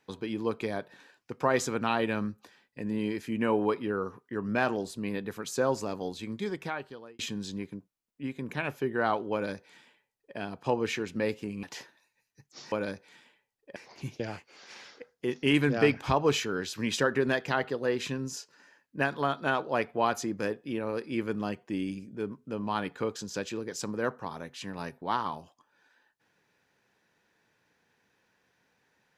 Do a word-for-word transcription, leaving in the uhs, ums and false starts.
but you look at the price of an item, and then you, if you know what your your metals mean at different sales levels, you can do the calculations, and you can you can kind of figure out what a uh, publisher's making. What a yeah. It, even yeah. big publishers, when you start doing that calculations, not, not not like WotC, but you know, even like the the the Monte Cooks and such, you look at some of their products and you're like, wow.